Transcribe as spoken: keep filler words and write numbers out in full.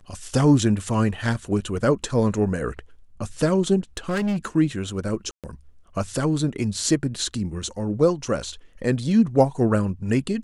A thousand fine half-wits without talent or merit, a thousand tiny creatures without charm, a thousand insipid schemers are well-dressed, and you'd walk around naked?